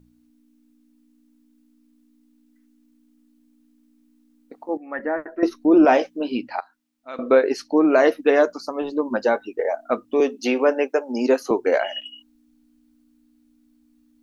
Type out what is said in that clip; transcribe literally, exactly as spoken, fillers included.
देखो, मजा तो स्कूल लाइफ में ही था। अब स्कूल लाइफ गया तो समझ लो मजा भी गया। अब तो जीवन एकदम नीरस हो गया है।